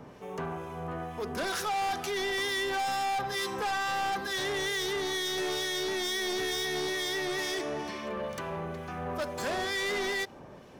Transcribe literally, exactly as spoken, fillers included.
עודך כי עניתני ותהי